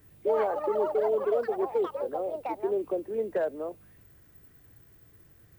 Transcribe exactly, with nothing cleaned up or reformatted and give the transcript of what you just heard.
Tiene, tiene un segundo que es esto, ¿no? Que tiene un control interno